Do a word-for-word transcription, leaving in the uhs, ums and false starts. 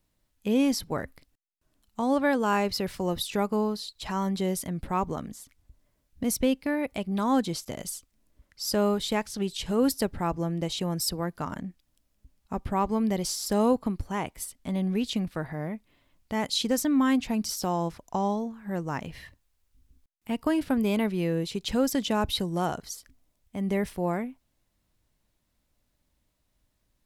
is work. All of our lives are full of struggles, challenges, and problems. Miz Baker acknowledges this, so she actually chose the problem that she wants to work on. A problem that is so complex and enriching for her that she doesn't mind trying to solve all her life. Echoing from the interview, she chose a job she loves, and therefore,